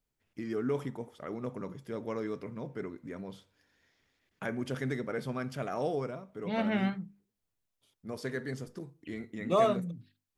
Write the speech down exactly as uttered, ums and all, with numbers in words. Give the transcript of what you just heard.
ideológicos, algunos con los que estoy de acuerdo y otros no, pero digamos, hay mucha gente que para eso mancha la obra, pero para mí, Ujú. no sé qué piensas tú y en, y en qué No, andas.